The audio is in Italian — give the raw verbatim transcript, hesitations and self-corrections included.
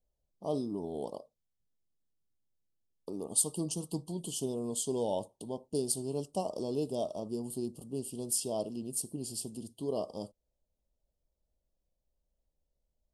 Allora, allora, so che a un certo punto ce n'erano solo otto, ma penso che in realtà la Lega abbia avuto dei problemi finanziari all'inizio, quindi se sia addirittura... eh,